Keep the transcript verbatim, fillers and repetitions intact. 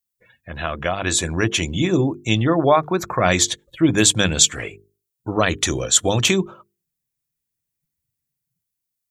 and how God is enriching you in your walk with Christ through this ministry. Write to us, won't you?